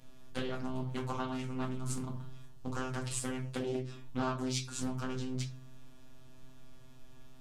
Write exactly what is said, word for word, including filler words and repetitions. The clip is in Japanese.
イタリアの横浜 F マリノスの岡田武史とやったり、まあ ブイシックス のカルジンチ